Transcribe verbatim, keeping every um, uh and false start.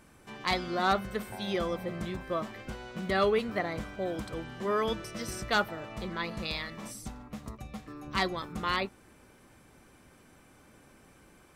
I love the feel of a new book, knowing that I hold a world to discover in my hands. I want my